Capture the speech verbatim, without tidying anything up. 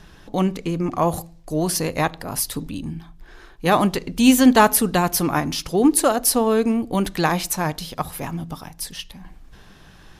und eben auch große Erdgasturbinen. Ja, und die sind dazu da, zum einen Strom zu erzeugen und gleichzeitig auch Wärme bereitzustellen.